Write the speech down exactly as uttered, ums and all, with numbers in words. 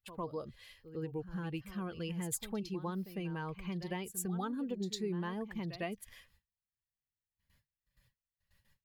problem. The Liberal Party currently has twenty-one female candidates and one hundred two male candidates.